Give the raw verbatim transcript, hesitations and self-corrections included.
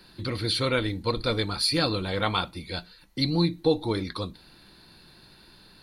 mi profesora le importa demasiado la gramática y muy poco el contenido.